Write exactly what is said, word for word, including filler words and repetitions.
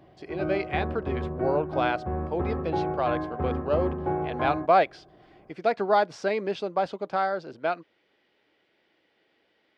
to innovate and produce world-class podium finishing products for both road and mountain bikes. If you'd like to ride the same Michelin bicycle tires as mountain